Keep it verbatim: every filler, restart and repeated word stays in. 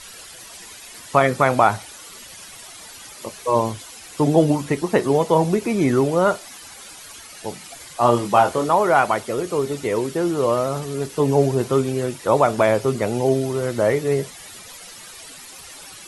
Khoan khoan bà. Ờ, tôi ngu thì có thiệt luôn á, tôi không biết cái gì luôn á. Ừ, bà tôi nói ra bà chửi tôi tôi chịu chứ, ờ, tôi ngu thì tôi chỗ bạn bè tôi nhận ngu để